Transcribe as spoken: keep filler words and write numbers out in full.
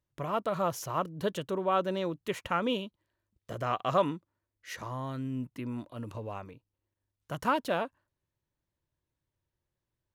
प्रातः सार्धचतुर्वादने उत्तिष्ठामि तदा अहं शान्तिम् अनुभवामि, तथा च